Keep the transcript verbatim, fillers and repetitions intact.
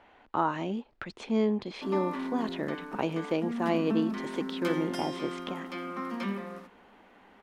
I pretend to feel flattered by his anxiety to secure me as his guest.